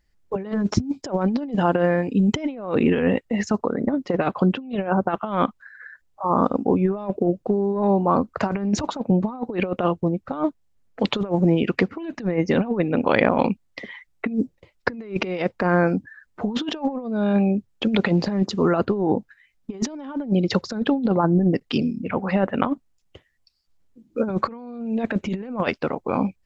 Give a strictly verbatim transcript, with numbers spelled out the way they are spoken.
원래는 진짜 완전히 다른 인테리어 일을 했었거든요. 제가 건축 일을 하다가 아, 뭐 유학 오고 막 다른 석사 공부하고 이러다 보니까 어쩌다 보니 이렇게 프로젝트 매니징을 하고 있는 거예요. 근, 근데 이게 약간 보수적으로는 좀 더 괜찮을지 몰라도 예전에 하던 일이 적성에 조금 더 맞는 느낌이라고 해야 되나? 어, 그런 약간 딜레마가 있더라고요.